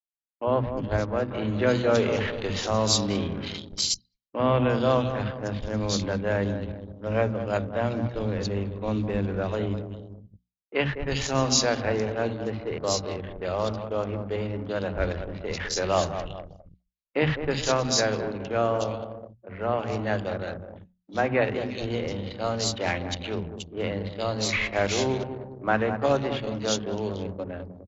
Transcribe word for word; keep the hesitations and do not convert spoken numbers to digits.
گفت فرمود اینجا جای اختصام نیست. قال لا تختصموا لدی لقد قدمت الیکم بالوعید. اختصام در حقیقت مثل باب اختیار گاهی بین دو نفر مثل اختلاف. اختصام در اونجا راهی ندارد مگر اینکه یه انسان جنگجو، یه انسان شرور، ملکاتش اونجا ظهور میکنن.